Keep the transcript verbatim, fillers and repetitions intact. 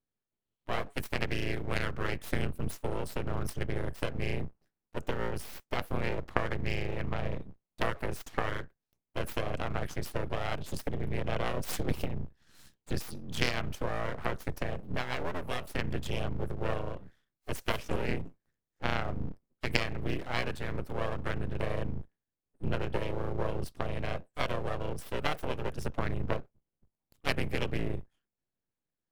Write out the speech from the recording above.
but it's going to be winter break soon from school, so no one's going to be there except me. But there was definitely a part of me in my darkest heart that said, I'm actually so glad it's just going to be me and Edo, so we can just jam to our heart's content. Now, I would have loved him to jam with Will, especially. Um, again, we I had a jam with Will and Brendan today, and another day where Will was playing at other levels, so that's a little bit disappointing, but I think it'll be